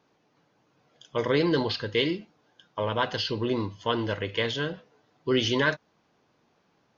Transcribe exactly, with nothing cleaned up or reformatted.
El raïm de Moscatell, elevat a sublim font de riquesa, originà